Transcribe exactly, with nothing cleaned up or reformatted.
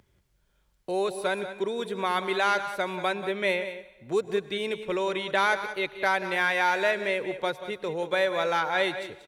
ओ SunCruz मामिलाक सम्बन्धमे बुधदिन फ्लोरिडाक एकटा न्यायालयमे उपस्थित होबयवला अछि।